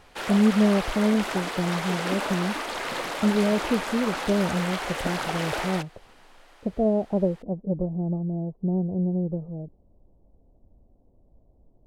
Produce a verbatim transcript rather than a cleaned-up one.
I need more appliances than I have with me, and we are too few to stay unless the possible attack, if there are others of Ibrahim Omer's men in the neighborhood.